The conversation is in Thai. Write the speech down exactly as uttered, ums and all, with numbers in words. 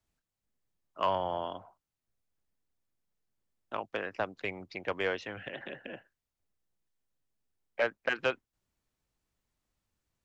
อ๋อต้องเป็นซัมติงจิงกับเบลใช่ไหมก็แต่แต่